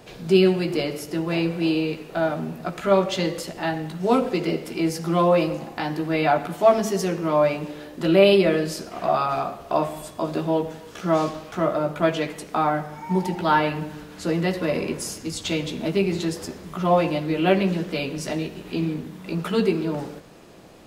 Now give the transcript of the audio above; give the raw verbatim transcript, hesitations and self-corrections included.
deal with it, the way we um, approach it and work with it is growing, and the way our performances are growing, the layers uh, of, of the whole pro, pro, uh, project are multiplying. So in that way, it's, it's changing. I think it's just growing, and we're learning new things, and in, including new